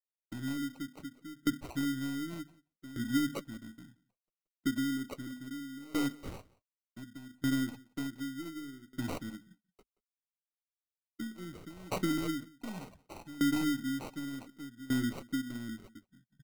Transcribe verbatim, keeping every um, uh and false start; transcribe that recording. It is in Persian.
در حالی که کتاب تنهایی در یک بدن بدون کاربری نفت و برتر از بقیه بشر بود. این احساس من خواندن بیشتر از ابراهیمی مال شدید.